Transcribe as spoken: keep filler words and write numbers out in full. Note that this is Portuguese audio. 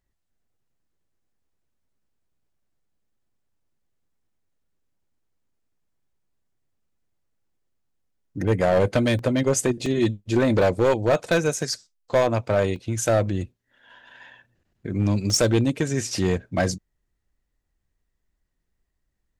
Legal, eu também, também gostei de, de lembrar. Vou, vou atrás dessa escola na praia, quem sabe? Eu não, não sabia nem que existia, mas